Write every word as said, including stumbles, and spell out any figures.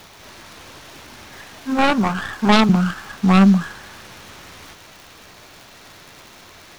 Мама, мама, мама.